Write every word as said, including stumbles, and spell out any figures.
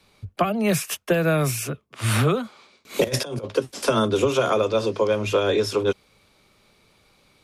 Pan jest teraz w... Ja jestem w aptece na dyżurze, ale od razu powiem, że jest również